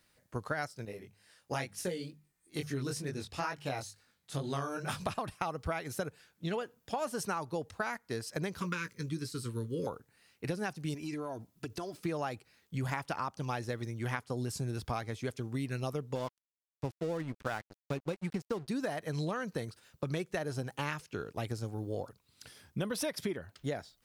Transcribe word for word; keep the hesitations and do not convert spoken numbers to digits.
procrastinating. Like, say, if you're listening to this podcast to learn about how to practice, instead of, you know what, pause this now, go practice, and then come back and do this as a reward. It doesn't have to be an either or, but don't feel like you have to optimize everything. You have to listen to this podcast. You have to read another book before you practice. But, but you can still do that and learn things, but make that as an after, like as a reward. Number six, Peter. Yes.